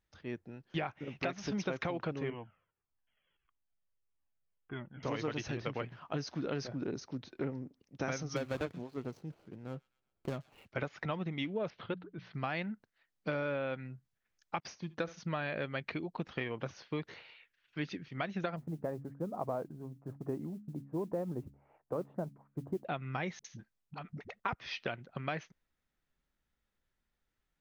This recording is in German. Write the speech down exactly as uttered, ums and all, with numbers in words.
treten. Ja, Brexit das ist für mich das K O-Kriterium. Ja, wo soll das halt hinführen? Alles gut, alles ja. gut, alles gut. Ähm, da ist weil, weil, weil, wo soll das hinführen, ne? Ja, weil das genau mit dem E U-Austritt ist mein ähm, absolut, das ist mein, mein K O-Kriterium. Das ist für, für, für manche Sachen finde ich gar nicht so schlimm, aber so, das mit der E U finde ich so dämlich. Deutschland profitiert am meisten, am, mit Abstand am meisten